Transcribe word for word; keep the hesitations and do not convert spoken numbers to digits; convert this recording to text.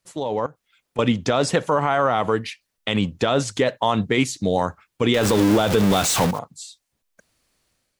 slower, but he does hit for a higher average and he does get on base more, but he has eleven less home runs.